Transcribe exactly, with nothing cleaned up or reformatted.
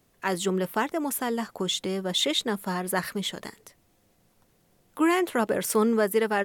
از جمله فرد مسلح کشته و شش نفر زخمی شدند. گرانت رابرسون وزیر